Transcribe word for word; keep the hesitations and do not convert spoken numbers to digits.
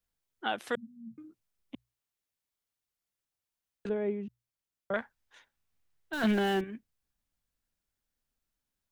Uh, for I use and then